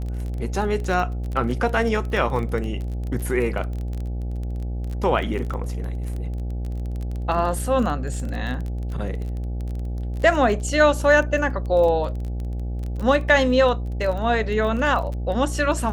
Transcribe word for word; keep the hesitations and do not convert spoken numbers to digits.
めちゃめちゃ、あ、見方によっては本当にうつ映画とは言えるかもしれないですね。ああ、そうなんですね。はい。でも一応そうやってなんかこうもう一回見ようって思えるような面白さ